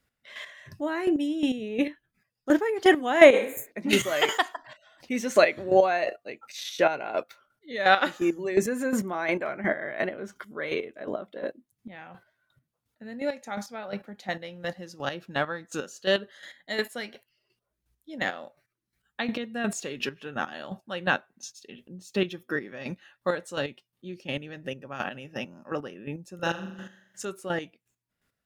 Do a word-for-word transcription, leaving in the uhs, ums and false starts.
"Why me? What about your dead wife?" And he's like he's just like, "What? Like, shut up." Yeah. He loses his mind on her, and it was great. I loved it. Yeah. And then he, like, talks about, like, pretending that his wife never existed. And it's like, you know, I get that stage of denial. Like, not stage, stage of grieving, where it's like, you can't even think about anything relating to them. So it's like,